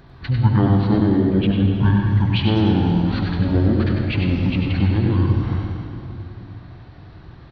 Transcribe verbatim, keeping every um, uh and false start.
Tout venir le faire dans un autre pays comme ça, euh, surtout au Maroc, je trouve ça, ça vraiment très bien. Et...